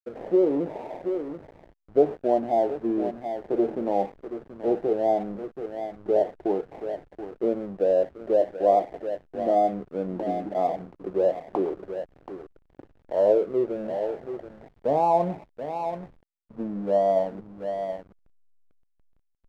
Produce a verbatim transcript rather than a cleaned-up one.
See, this one has the traditional H A M deck port in the deck block, none in the um the deck tube. Alright, moving down, down the um